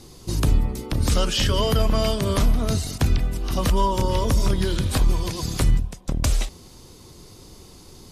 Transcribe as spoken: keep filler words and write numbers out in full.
سرشارم از هوای تو